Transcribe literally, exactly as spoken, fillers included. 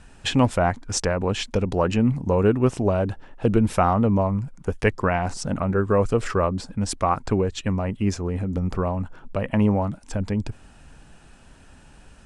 Additional fact established that a bludgeon loaded with lead had been found among the thick grass and undergrowth of shrubs in a spot to which it might easily have been thrown by anyone attempting to